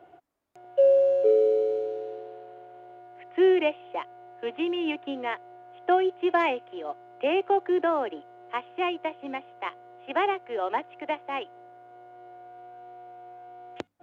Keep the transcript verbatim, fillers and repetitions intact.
普通列車富士見行きが人市場駅を帝国通り発車いたしました。しばらくお待ちください。